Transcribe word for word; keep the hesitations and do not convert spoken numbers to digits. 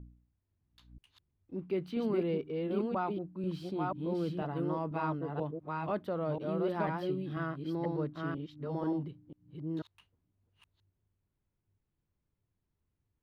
Nkechi nwere erikwa akwụkwọ isii o nwetara n'ọba akwụkwọ ọ chọrọ iweghachi ha n'ụbọchị Mọnde.